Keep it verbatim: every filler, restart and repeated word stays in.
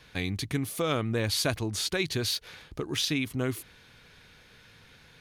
to confirm their settled status, but received no